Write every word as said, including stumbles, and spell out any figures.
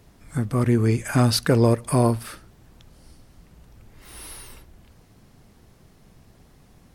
Our body we ask a lot of.